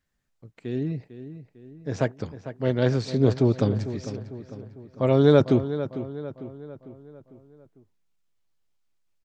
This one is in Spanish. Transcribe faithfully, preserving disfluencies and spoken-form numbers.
Ok, exacto. Bueno, eso sí no estuvo tan difícil. Ahora léela tú.